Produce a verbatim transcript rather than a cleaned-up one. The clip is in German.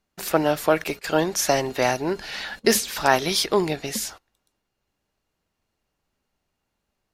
von Erfolg gekrönt sein werden, ist freilich ungewiss.